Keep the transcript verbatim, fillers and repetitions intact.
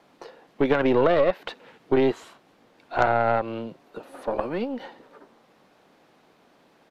we're going to be left with um, the following.